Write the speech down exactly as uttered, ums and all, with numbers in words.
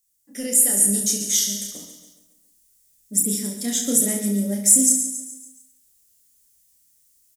Kresa zničí všetko. Vzdychal ťažko zranený Lexis